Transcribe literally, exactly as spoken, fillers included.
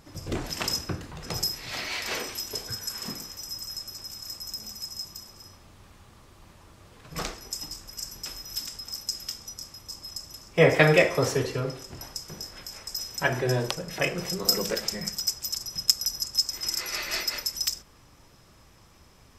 Here, can I get closer to him? I'm gonna like, fight with him a little bit here.